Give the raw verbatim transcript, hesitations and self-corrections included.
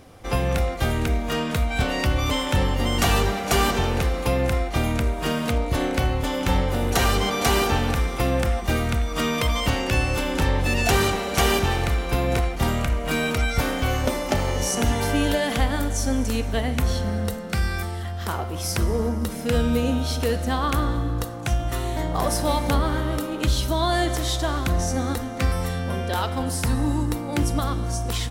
Die brechen, hab ich so für mich gedacht. Aus vorbei, ich wollte stark sein, und da kommst du und machst mich